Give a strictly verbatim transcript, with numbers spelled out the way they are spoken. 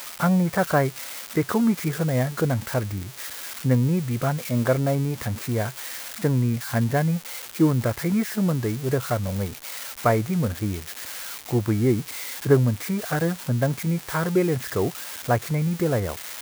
आंनि थाखाय बेखौ मिथिहोनाया गोनांथार दि नोंनि बिबान एंगारनायनि थांखिया जोंनि हान्जानि इयुन दाथायनि सोमोन्दै रोखा नङै बायदि मोनहैयो, गुबैयै रोंमोनथि आरो मोन्दांथिनि थार बेलेन्सखौ लाखिनायनि बेलायाव।